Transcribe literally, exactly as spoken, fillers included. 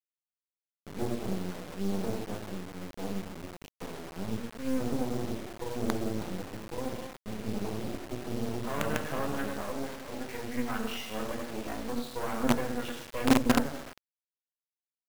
معلش يعني بص هو عامة مش